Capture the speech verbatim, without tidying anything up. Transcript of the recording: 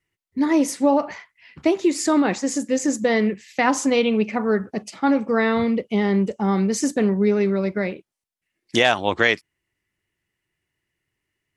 Nice. Well, thank you so much. This is this has been fascinating. We covered a ton of ground, and um, this has been really, really great. Yeah, well, great.